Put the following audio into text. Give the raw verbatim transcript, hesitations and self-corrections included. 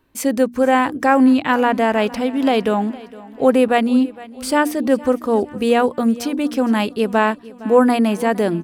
सोदोबफोरा गावनि आलादा रायथाइ बिलाइ दं, अदेबानि फिसा सोदोबफोरखौ बेयाव ओंथि बेखेवनाय एबा बरनायनाय जादों।